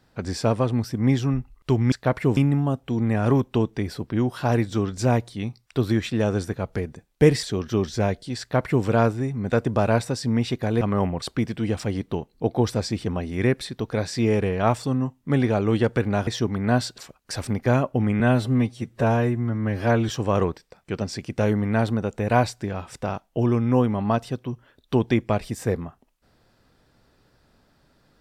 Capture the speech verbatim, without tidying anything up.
Χατζησάβας μου θυμίζουν το κάποιο μήνυμα του νεαρού τότε ηθοποιού Χάρη Τζορτζάκη το δύο χιλιάδες δεκαπέντε. Πέρσι ο Τζορτζάκης κάποιο βράδυ μετά την παράσταση με είχε καλέσει με όμορφο σπίτι του για φαγητό. Ο Κώστας είχε μαγειρέψει, το κρασί έρεε άφθονο, με λίγα λόγια περνάγασε ο Μινάς. Ξαφνικά ο Μινάς με κοιτάει με μεγάλη σοβαρότητα. Και όταν σε κοιτάει ο Μινάς με τα τεράστια αυτά όλο νόημα μάτια του, τότε υπάρχει θέμα.